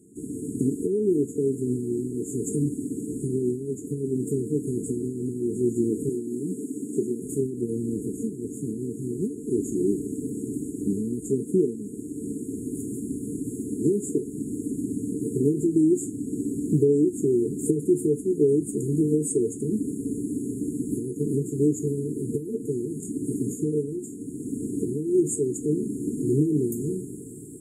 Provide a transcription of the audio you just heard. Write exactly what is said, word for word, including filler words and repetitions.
In earlier stages of the lunar system, had a large carbon surface and some aromatic residual polonium to be absorbed by the surface and has not issued natural fuel. This I can introduce dates or fifty fifty dates into the system. And I can introduce diatoms, the controls, the lunar system, the membrane,